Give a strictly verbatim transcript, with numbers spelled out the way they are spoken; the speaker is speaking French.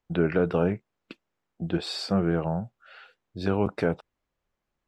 de Ladrec de Saint-Véran, zéro quatre,